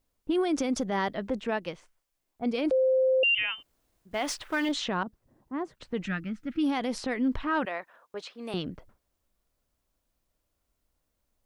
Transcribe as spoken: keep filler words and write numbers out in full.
He went into that of the druggist, and in Best Furnished Shop asked the druggist if he had a certain powder, which he named.